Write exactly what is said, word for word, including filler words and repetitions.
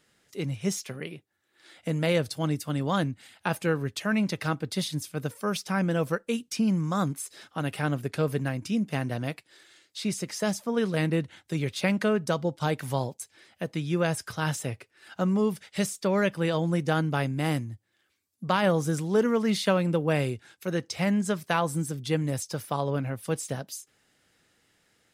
in history. In May of twenty twenty-one, after returning to competitions for the first time in over eighteen months on account of the covid nineteen pandemic, she successfully landed the Yurchenko double pike vault at the U S Classic, a move historically only done by men. Biles is literally showing the way for the tens of thousands of gymnasts to follow in her footsteps.